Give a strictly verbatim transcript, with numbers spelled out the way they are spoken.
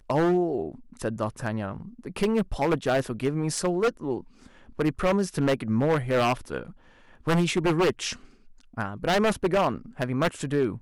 "Oh," said D'Artagnan, "the king apologized for giving me so little, but he promised to make it more hereafter, when he should be rich. Ah, but I must be gone, having much to do."